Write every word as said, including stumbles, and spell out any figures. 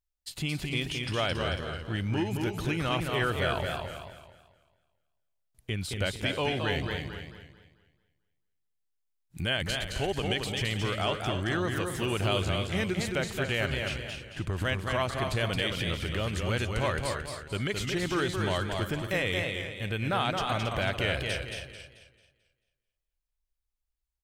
sixteenth inch driver. Remove the clean-off air valve. Inspect the O-ring. Next, pull the mix chamber out the rear of the fluid housing and inspect for damage. To prevent cross-contamination of the gun's wetted parts, the mix chamber is marked with an A and a notch on the back edge.